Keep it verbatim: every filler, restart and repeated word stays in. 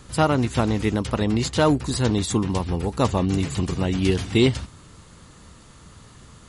Tsara ny fanendrenan'ny Praiministra ho kosan'ny solombavavoaka avy amin'ny vondrona I R D.